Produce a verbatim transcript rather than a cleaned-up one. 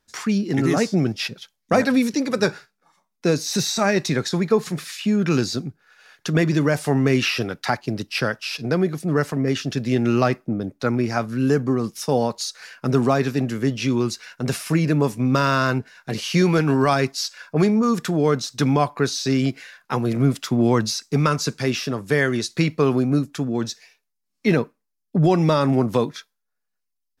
pre-Enlightenment shit, right? Yeah. I mean, if you think about the the society, like, so we go from feudalism to maybe the Reformation attacking the church. And then we go from the Reformation to the Enlightenment, and we have liberal thoughts and the right of individuals and the freedom of man and human rights. And we move towards democracy, and we move towards emancipation of various people. We move towards, you know, one man, one vote.